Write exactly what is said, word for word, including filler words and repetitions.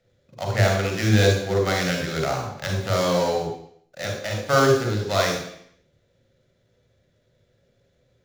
okay, I'm going to do this. What am I going to do it on? And so at, at first it was like,